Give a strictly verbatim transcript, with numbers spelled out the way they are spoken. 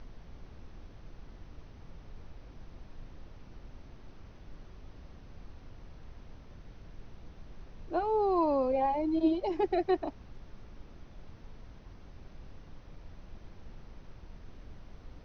أوه يعني